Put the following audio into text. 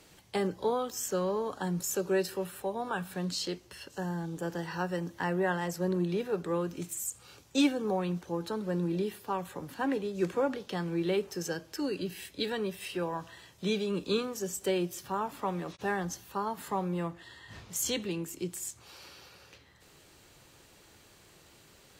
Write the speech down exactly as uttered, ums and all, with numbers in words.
And also, I'm so grateful for my friendship um, that I have, and I realize when we live abroad, it's even more important when we live far from family. You probably can relate to that too, if even if you're living in the States, far from your parents, far from your siblings, it's